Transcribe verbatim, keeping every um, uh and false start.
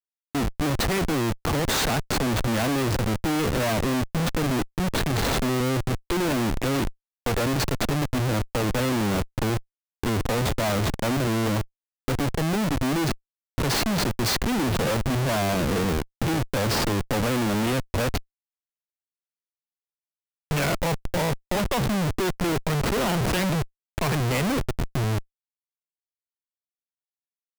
Notatet, kort sagt, som, som jeg læser det, det er en fuldstændig utidsslået vurdering af, hvordan vi skal finde de her forureninger på øh, forsvarets områder. Og det er formentlig den mest præcise beskrivelse af de her øh, forureninger mere bredt. Ja, og, og forsvarshuset det blev håndteret omkring for en anden